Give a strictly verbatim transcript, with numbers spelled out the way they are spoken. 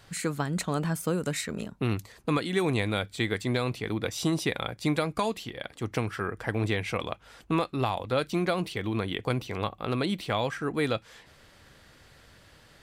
是完成了他所有的使命。嗯，那么一六年呢，这个京张铁路的新线啊，京张高铁就正式开工建设了。那么老的京张铁路呢也关停了，那么一条是为了